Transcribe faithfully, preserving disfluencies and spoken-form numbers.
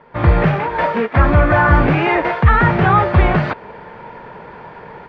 You come around here, I don't